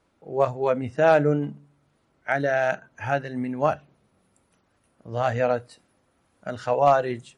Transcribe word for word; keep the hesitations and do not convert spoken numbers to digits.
وهو مثال على هذا المنوال. ظاهرة الخوارج